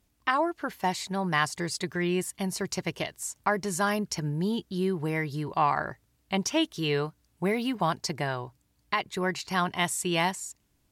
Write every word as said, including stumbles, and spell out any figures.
Our professional master's degrees and certificates are designed to meet you where you are and take you where you want to go. At Georgetown S C S,